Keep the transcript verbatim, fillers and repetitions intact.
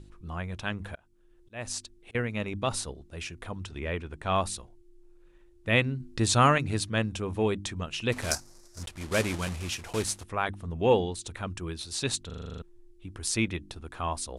lying at anchor, lest, hearing any bustle, they should come to the aid of the castle. Then, desiring his men to avoid too much liquor, and to be ready when he should hoist the flag from the walls to come to his assistance, he proceeded to the castle.